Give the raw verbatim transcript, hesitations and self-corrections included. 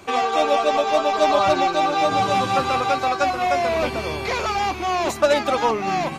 ¿Cómo, cómo, cómo, cómo, cómo, cómo, cómo, cómo? Cántalo, cántalo, cántalo, cántalo, cántalo. Está dentro, gol.